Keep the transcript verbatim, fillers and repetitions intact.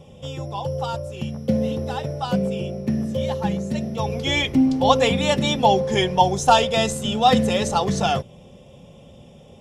要講法治，點解法治只係適用於我哋呢一啲無權無勢嘅示威者手上？